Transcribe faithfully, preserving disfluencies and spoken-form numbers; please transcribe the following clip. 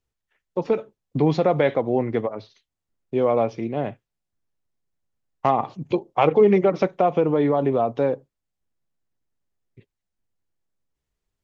तो फिर दूसरा बैकअप हो उनके पास, ये वाला सीन है। हाँ तो हर कोई नहीं कर सकता, फिर वही वाली बात है।